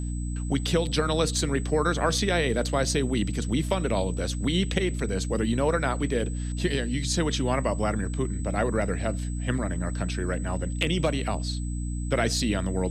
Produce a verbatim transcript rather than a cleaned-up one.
We killed journalists and reporters. Our C I A, that's why I say we, because we funded all of this. We paid for this, whether you know it or not, we did. You, you can say what you want about Vladimir Putin, but I would rather have him running our country right now than anybody else that I see on the world